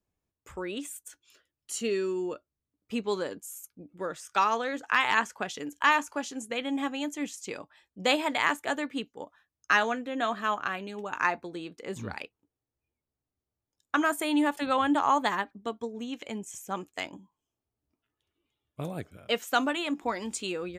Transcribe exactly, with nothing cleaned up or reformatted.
priests to people that were scholars. I asked questions. I asked questions they didn't have answers to. They had to ask other people. I wanted to know how I knew what I believed is mm-hmm. right. I'm not saying you have to go into all that, but believe in something. I like that. If somebody important to you, you're